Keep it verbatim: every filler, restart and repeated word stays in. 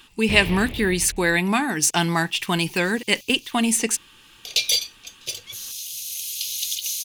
We have Mercury squaring Mars on March twenty-third at eight twenty-six.